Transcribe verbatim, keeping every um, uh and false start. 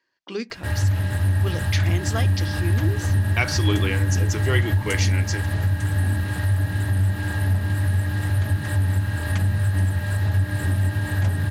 glucose, will it translate to humans? Absolutely, and it's, it's a very good question. It's a,